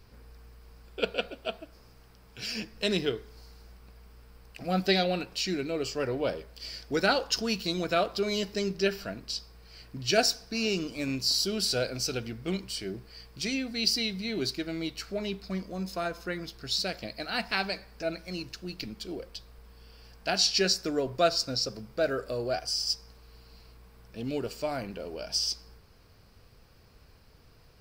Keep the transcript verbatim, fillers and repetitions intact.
Anywho, one thing I want you to notice right away, without tweaking, without doing anything different, just being in SUSE instead of Ubuntu, G U V C View is giving me twenty point one five frames per second, and I haven't done any tweaking to it. That's just the robustness of a better O S, a more defined O S.